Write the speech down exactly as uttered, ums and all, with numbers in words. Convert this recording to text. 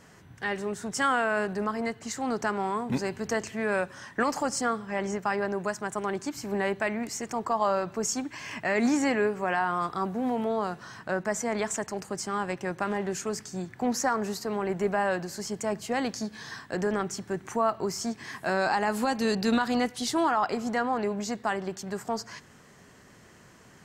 Elles ont le soutien euh, de Marinette Pichon notamment. Hein. Vous mmh. avez peut-être lu euh, l'entretien réalisé par Yoann Aubois ce matin dans l'équipe. Si vous ne l'avez pas lu, c'est encore euh, possible. Euh, Lisez-le. Voilà, un, un bon moment euh, euh, passé à lire cet entretien avec euh, pas mal de choses qui concernent justement les débats de société actuels et qui euh, donnent un petit peu de poids aussi euh, à la voix de, de Marinette Pichon. Alors évidemment, on est obligé de parler de l'équipe de France.